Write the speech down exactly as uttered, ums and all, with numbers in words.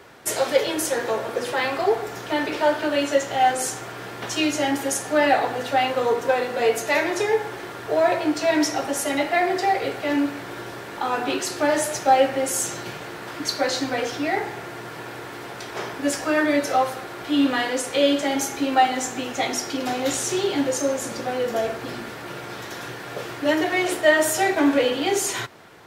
Of the incircle of the triangle can be calculated as two times the square of the triangle divided by its perimeter, or in terms of the semi-perimeter it can uh, be expressed by this expression right here, the square root of p minus a times p minus b times p minus c, and this all is divided by p. Then there is the circumradius.